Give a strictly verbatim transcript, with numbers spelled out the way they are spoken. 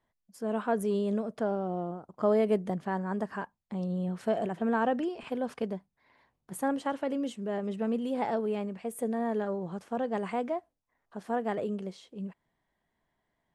بصراحة دي نقطة قوية جدا فعلا، عندك حق. يعني ف- الافلام العربي حلوة في كده. بس انا مش عارفة ليه مش ب... مش بميل ليها قوي. يعني بحس ان انا لو هتفرج على حاجة هتفرج على انجليش يعني.